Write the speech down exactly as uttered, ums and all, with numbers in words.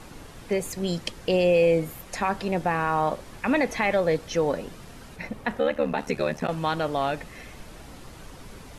this week is talking about, I'm going to title it Joy. I feel like I'm about to go into a monologue.